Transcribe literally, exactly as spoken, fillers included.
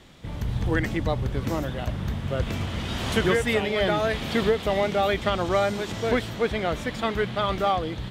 we're gonna keep up with this runner guy. But two you'll see in the end, dolly. two grips on one dolly trying to run, push, push. Push, pushing a six hundred pound dolly